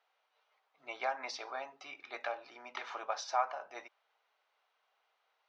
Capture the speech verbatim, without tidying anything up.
Negli anni seguenti l'età limite fu oltrepassata dei